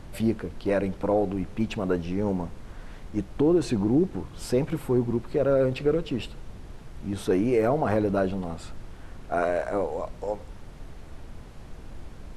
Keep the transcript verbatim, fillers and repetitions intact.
Fica, que era em prol do impeachment da Dilma. E todo esse grupo sempre foi o grupo que era antigarotista. Isso aí é uma realidade nossa.